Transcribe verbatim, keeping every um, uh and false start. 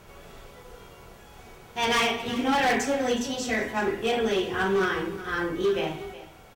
And I, you can order a Tivoli t-shirt from Italy online on eBay.